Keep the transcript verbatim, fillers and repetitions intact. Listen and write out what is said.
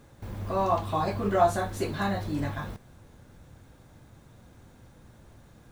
ก็ขอให้คุณรอสักสิบห้านาทีนะคะ